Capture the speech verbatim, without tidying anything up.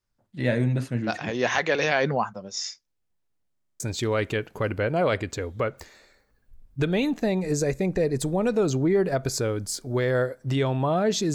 ليه عيون بس مش لا، بتشوف؟ هي حاجه ليها عين واحده بس. Since you like it quite a bit, and I like it too. But the main thing is I think that it's one of those weird episodes where the homage is